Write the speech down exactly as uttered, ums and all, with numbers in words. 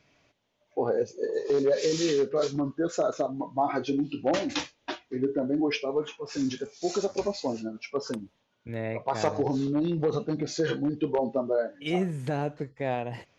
Porra, ele, ele para manter essa, essa marra de muito bom, ele também gostava, tipo assim, de ter poucas aprovações, né? Tipo assim, né, pra passar cara? por mim, você tem que ser muito bom também. Exato, cara.